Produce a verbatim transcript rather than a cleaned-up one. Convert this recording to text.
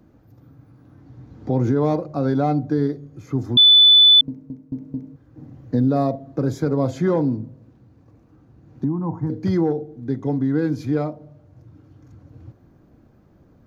por llevar adelante su función en la preservación de un objetivo de convivencia